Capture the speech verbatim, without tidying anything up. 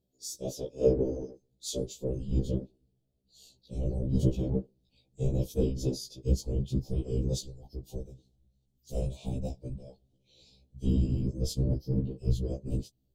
That's it. It will search for the user and our user table, and if they exist, it's going to create a listener record for them and hide that window. The listener record is what makes